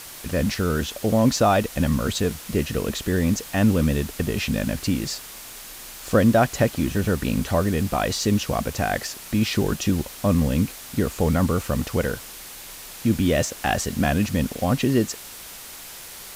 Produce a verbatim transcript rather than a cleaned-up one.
adventurers alongside an immersive digital experience and limited edition N F Ts. Friend dot tech users are being targeted by SIM-swap attacks. Be sure to unlink your phone number from Twitter. U B S Asset Management launches its